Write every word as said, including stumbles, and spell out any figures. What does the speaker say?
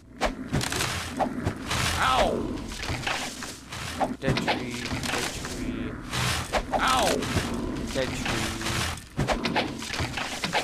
Ow! Dead tree, dead tree. Ow! Dead tree.